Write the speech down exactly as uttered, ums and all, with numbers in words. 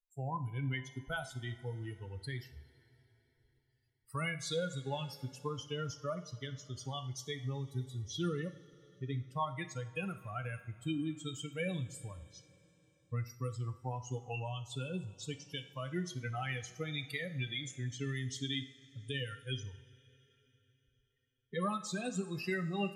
form an inmate's capacity for rehabilitation. France says it launched its first airstrikes against Islamic State militants in Syria, hitting targets identified after two weeks of surveillance flights. French President François Hollande says that six jet fighters hit an I S training camp near the eastern Syrian city of Deir ez-Zor. Iran says it will share military